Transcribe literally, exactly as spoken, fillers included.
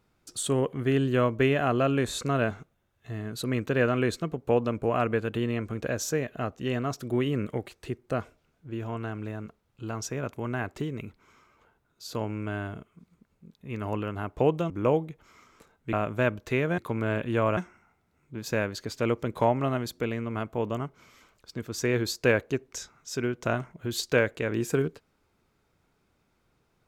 så vill jag be alla lyssnare eh, som inte redan lyssnar på podden på arbetartidningen punkt se att genast gå in och titta. Vi har nämligen lanserat vår nättidning som eh, innehåller den här podden, blogg, webb-tv kommer göra. Det vill säga vi ska ställa upp en kamera när vi spelar in de här poddarna. Så ni får se hur stökigt ser ut här och hur stökiga vi ser ut.